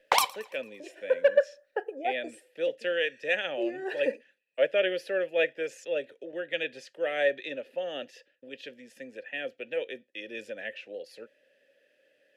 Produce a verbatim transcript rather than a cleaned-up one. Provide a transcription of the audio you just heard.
click on these things yes. and filter it down. Yeah. Like, I thought it was sort of like this, like, we're going to describe in a font which of these things it has, but no, it, it is an actual search.